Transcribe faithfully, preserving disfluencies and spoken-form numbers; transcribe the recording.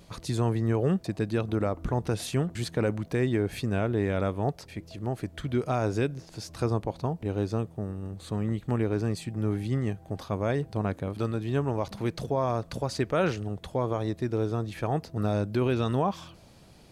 artisan vigneron, c'est-à-dire de la plantation jusqu'à la bouteille finale et à la vente. Effectivement, on fait tout de A à Z, c'est très important. Les raisins qu'on... sont uniquement les raisins issus de nos vignes qu'on travaille dans la cave. Dans notre vignoble, on va retrouver trois, trois cépages, donc trois variétés de raisins différentes. On a deux raisins noirs,